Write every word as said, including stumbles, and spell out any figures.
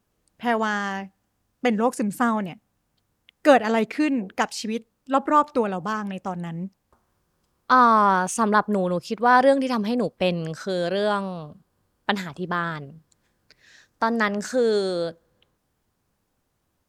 แพรวาเป็นโรคซึมเศร้าเนี่ยเกิดอะไรขึ้นกับชีวิตรอบๆตัวเราบ้างในตอนนั้นอ่าสำหรับหนูหนูคิดว่าเรื่องที่ทำให้หนูเป็นคือเรื่องปัญหาที่บ้าน ตอนนั้นคือ